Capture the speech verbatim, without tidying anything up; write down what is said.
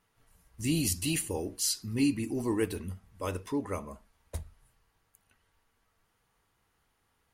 These defaults may be overridden by the programmer.